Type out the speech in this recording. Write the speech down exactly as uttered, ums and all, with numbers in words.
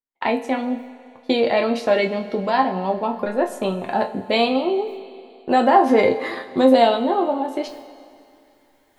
Aí tinha um que era uma história de um tubarão, alguma coisa assim, ah, bem nada a ver. Mas aí ela, não, vamos assistir.